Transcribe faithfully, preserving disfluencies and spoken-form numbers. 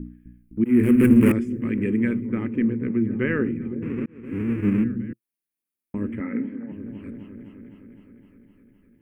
We have been blessed by getting a document that was buried in the archive.